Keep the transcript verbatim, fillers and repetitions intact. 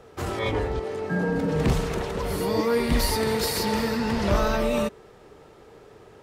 Voices in my